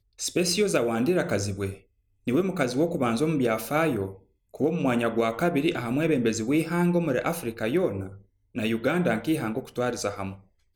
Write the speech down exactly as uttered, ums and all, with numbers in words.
Specioza Wandera Kazibwe niwe mukazi w'okubanza omu byafaayo kuba omu mwanya gwa kabiri aha mwebembezi w'ihanga omuri Afrika yoona na Uganda nk'ihanga okutwariza hamwe.